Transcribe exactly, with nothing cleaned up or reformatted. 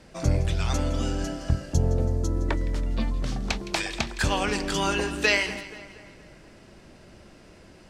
Kolde, kolde vand.